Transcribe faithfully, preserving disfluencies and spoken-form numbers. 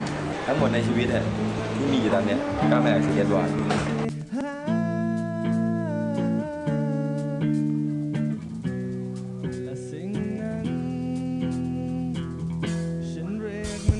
ทั้งหมดในชีวิตอะที่มีอยู่ตอนนี้ก็มาจากซีเรียสบอย